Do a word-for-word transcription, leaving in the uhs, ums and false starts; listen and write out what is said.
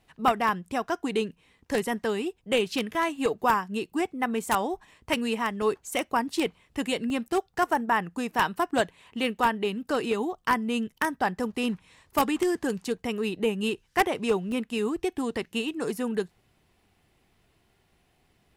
bảo đảm theo các quy định. Thời gian tới, để triển khai hiệu quả nghị quyết năm mươi sáu, Thành ủy Hà Nội sẽ quán triệt thực hiện nghiêm túc các văn bản quy phạm pháp luật liên quan đến cơ yếu, an ninh, an toàn thông tin. Phó Bí thư Thường trực Thành ủy đề nghị các đại biểu nghiên cứu tiếp thu thật kỹ nội dung được